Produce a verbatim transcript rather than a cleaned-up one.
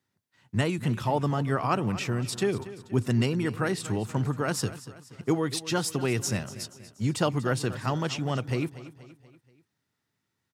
Now you can call them on your auto insurance too with the Name Your Price tool from Progressive. It works just the way it sounds. You tell Progressive how much you want to pay.